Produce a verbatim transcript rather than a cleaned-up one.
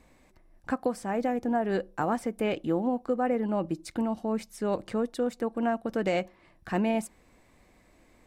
過去最大となる合わせてよんおくバレルの備蓄の放出を強調して行うことで、加盟